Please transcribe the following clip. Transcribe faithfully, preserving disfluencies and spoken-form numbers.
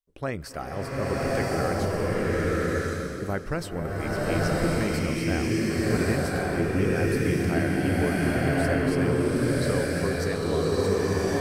playing styles of a particular instrument. If I press one of these keys, it makes no sound, but it instantly remaps the entire keyboard with a new set of sounds. So, for example, on the